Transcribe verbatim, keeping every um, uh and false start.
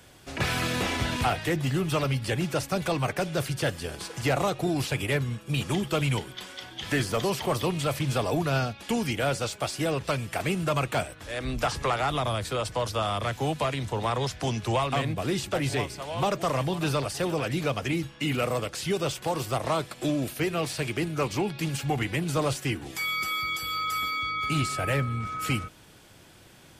Aquest dilluns a la mitjanit es tanca el mercat de fitxatges i a RAC u ho seguirem minut a minut. Des de dos quarts d'onze fins a la una, tu diràs especial tancament de mercat. Hem desplegat la redacció d'esports de RAC u per informar-vos puntualment... Amb Aleix Pariser, Marta Ramon des de la seu de la Lliga a Madrid i la redacció d'esports de RAC u fent el seguiment dels últims moviments de l'estiu. I serem fins...